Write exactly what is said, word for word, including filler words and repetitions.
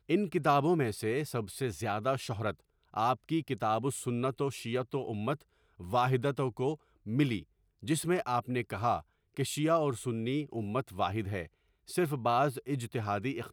ان کتابوں میں سے سب سے زیادہ شہرت آپ کی کتاب السنة شیعة امة واحدة کو ملی جس میں آپ نے کہا کہ شیعہ اور سنی امت واحد ہے، صرف بعض اجتہادی